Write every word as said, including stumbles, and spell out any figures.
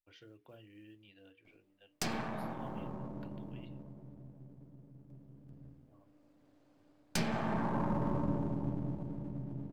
我是关于你的就是你的方面更多一些。